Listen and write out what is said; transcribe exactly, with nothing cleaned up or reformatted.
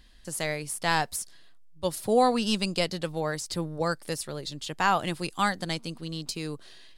necessary steps before we even get to divorce to work this relationship out. And if we aren't, then I think we need to